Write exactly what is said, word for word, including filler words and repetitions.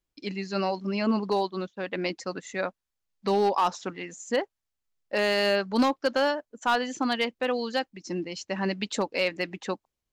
illüzyon olduğunu, yanılgı olduğunu söylemeye çalışıyor Doğu astrolojisi. Ee, bu noktada sadece sana rehber olacak biçimde işte hani birçok evde, birçok